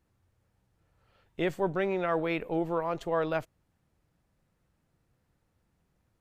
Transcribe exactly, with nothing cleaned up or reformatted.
If we're bringing our weight over onto our left